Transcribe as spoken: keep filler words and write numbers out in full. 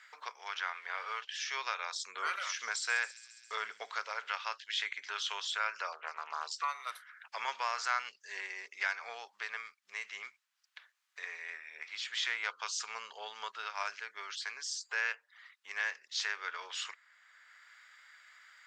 Hocam ya örtüşüyorlar aslında. Öyle örtüşmese mi? Öyle o kadar rahat bir şekilde sosyal davranamazdı. Anladım. Ama bazen e, yani o benim ne diyeyim e, hiçbir şey yapasımın olmadığı halde görseniz de yine şey böyle o sur